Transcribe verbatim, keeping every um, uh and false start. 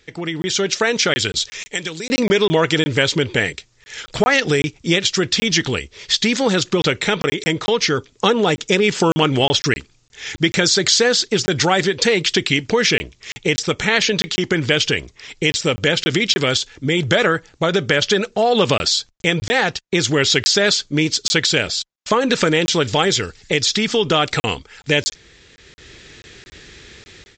equity research franchises, and a leading middle-market investment bank. Quietly, yet strategically, Stifel has built a company and culture unlike any firm on Wall Street. Because success is the drive it takes to keep pushing. It's the passion to keep investing. It's the best of each of us made better by the best in all of us. And that is where success meets success. Find a financial advisor at Stifel dot com. That's